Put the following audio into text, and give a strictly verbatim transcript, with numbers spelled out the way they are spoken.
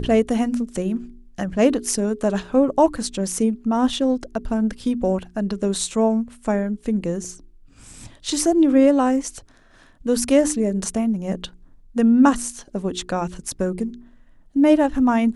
played the Händel theme, and played it so that a whole orchestra seemed marshalled upon the keyboard under those strong, firm fingers. She suddenly realized, though scarcely understanding it, the must of which Garth had spoken, and made up her mind